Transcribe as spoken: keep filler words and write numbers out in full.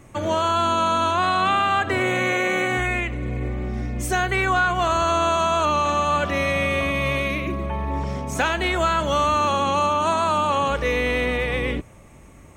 Sunny